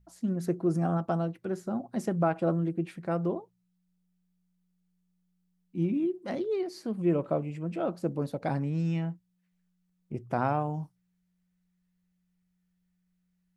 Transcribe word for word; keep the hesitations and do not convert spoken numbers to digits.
Assim, você cozinha ela na panela de pressão, aí você bate ela no liquidificador e é isso, virou caldinho de mandioca. Você põe sua carninha e tal.